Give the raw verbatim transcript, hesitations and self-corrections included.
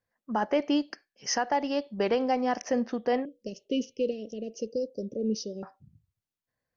Batetik, esatariek beren gain hartzen zuten Gasteizkera garatzeko konpromisoa.